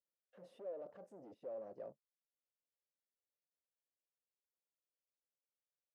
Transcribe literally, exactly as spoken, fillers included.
他需要辣，他自己需要辣椒。